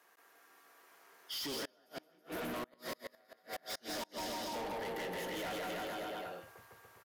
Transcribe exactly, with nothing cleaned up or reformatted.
Su